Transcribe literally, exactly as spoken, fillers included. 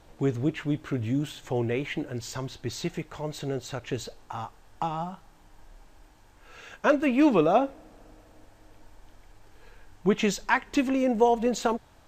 with which we produce phonation and some specific consonants such as a, a. And the uvula, which is actively involved in some